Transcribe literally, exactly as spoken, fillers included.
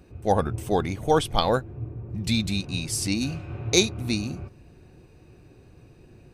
four hundred forty horsepower, D D E C, eight V,